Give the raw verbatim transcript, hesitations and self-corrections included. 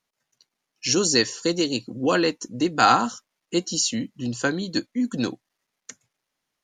Joseph-Frédéric Wallet des Barres est issu d'une famille de huguenots.